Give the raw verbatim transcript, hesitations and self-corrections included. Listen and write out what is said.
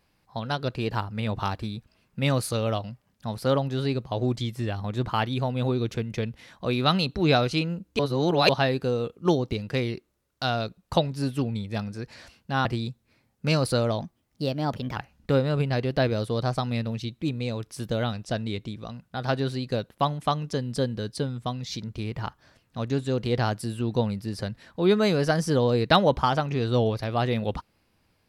哦，那个铁塔没有爬梯，没有蛇笼。哦，蛇笼就是一个保护机制啊，哦，就是爬梯后面会有一个圈圈，哦，以防你不小心掉时候，还有一个落点可以呃控制住你这样子。那梯没有蛇笼，也没有平台，对，没有平台就代表说它上面的东西并没有值得让你站立的地方，那它就是一个方方正正的正方形铁塔。哦，就只有铁塔支柱供你支撑。我原本以为三四楼而已，当我爬上去的时候，我才发现我爬